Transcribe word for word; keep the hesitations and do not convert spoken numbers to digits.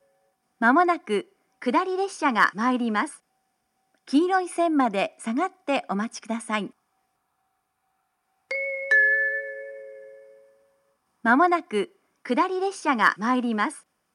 まもなく下り列車が参ります。黄色い線まで下がってお待ちください。まもなく下り列車が参ります。